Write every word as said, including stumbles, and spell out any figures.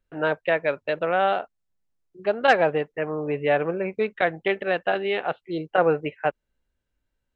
ना क्या करते हैं, थोड़ा गंदा कर देते हैं मूवीज यार, मतलब कि कोई कंटेंट रहता नहीं है, अश्लीलता बस दिखाते